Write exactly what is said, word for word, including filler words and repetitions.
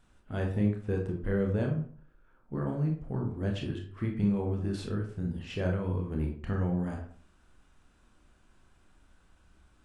I think that the pair of them were only poor wretches creeping over this earth in the shadow of an eternal wrath.